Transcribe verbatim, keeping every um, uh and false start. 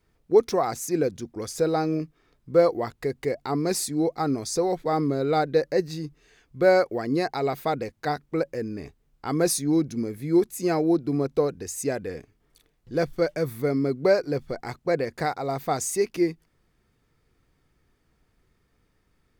Wotrɔ asi le dukplɔse la ŋu be wòakeke ame siwo anɔ sewoƒea me la ɖe edzi be wòanye alafa ɖeka kple ene, ame siwo dumeviwo tia wo dometɔ ɖe sia ɖe. Le ƒe eve megbe le ƒe akpe ɖeka alafa asieke